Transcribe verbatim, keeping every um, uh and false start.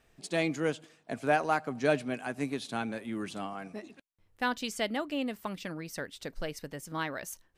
It's dangerous, and for that lack of judgment, I think it's time that you resign. Fauci said no gain-of-function research took place with this virus.